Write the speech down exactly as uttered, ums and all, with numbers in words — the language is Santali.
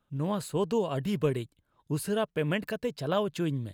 ᱱᱚᱶᱟ ᱥᱚ ᱫᱚ ᱟᱹᱰᱤ ᱵᱟᱹᱲᱤᱡ ᱾ ᱩᱥᱟᱹᱨᱟ ᱯᱮᱢᱮᱱᱴ ᱠᱟᱛᱮ ᱪᱟᱞᱟᱣ ᱚᱪᱚᱣᱟᱹᱧ ᱢᱮ ᱾